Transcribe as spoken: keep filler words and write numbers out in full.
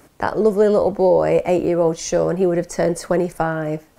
that lovely little boy, eight-year-old Sean, he would have turned twenty-five.